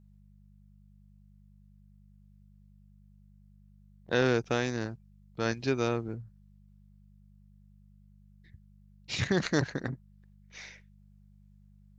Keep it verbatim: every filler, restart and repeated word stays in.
Evet, aynen. Bence de abi.